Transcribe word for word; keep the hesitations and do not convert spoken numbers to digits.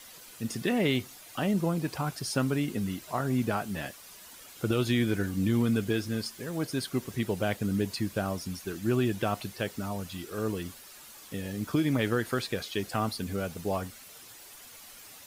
And today, I am going to talk to somebody in the R E dot net. For those of you that are new in the business, there was this group of people back in the mid two thousands that really adopted technology early, including my very first guest, Jay Thompson, who had the blog